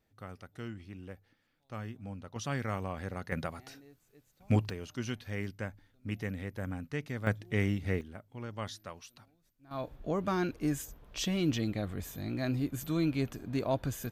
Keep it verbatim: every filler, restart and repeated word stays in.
rikkailta köyhille tai montako sairaalaa he rakentavat. Mutta jos kysyt heiltä, miten he tämän tekevät, ei heillä ole vastausta. Now Orban is changing everything and he is doing it the opposite